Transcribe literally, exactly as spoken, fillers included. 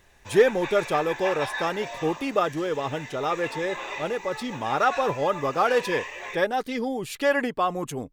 જે મોટર ચાલકો રસ્તાની ખોટી બાજુએ વાહન ચલાવે છે અને પછી મારા પર હોર્ન વગાડે છે, તેનાથી હું ઉશ્કેરણી પામું છું.